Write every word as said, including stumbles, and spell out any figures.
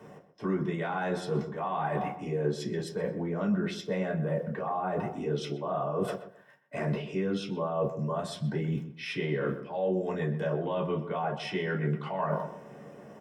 through the eyes of God is, is that we understand that God is love, and his love must be shared. Paul wanted the love of God shared in Corinth.